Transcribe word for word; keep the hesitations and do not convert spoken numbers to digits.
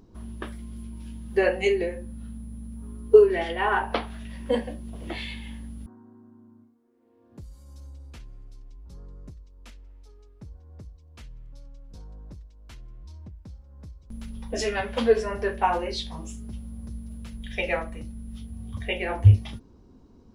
Donnez-le. Oh là là. J'ai même pas besoin de parler, je pense. Regardez. Regardez.